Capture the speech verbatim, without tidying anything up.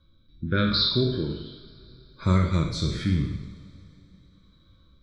Bergskopus. Har Harzafin.